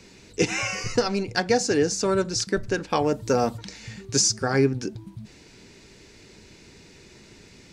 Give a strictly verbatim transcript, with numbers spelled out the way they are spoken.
I mean, I guess it is sort of descriptive how it uh, described